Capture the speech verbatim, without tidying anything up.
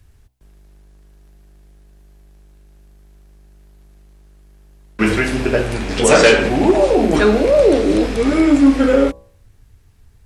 Willst du mich mit der Ooh. Ooh.